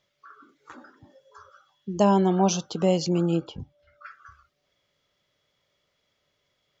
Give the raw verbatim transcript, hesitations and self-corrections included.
да она может тебя изменить